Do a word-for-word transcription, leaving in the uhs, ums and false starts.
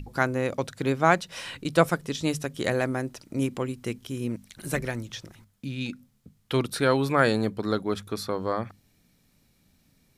Bałkany odkrywać i to faktycznie jest taki element jej polityki zagranicznej. I Turcja uznaje niepodległość Kosowa.